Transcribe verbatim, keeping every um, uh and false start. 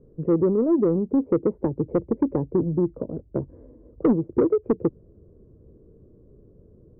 Nel duemilaventi siete stati certificati B Corp. Quindi spiegaci che